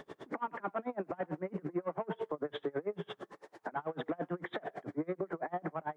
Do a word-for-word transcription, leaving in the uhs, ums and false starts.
Font Company invited me to be your host for this series, and I was glad to accept to be able to add what I